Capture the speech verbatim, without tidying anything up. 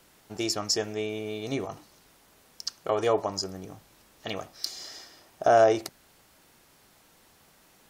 these ones in the new one, or the old ones in the new one. Anyway, uh, you can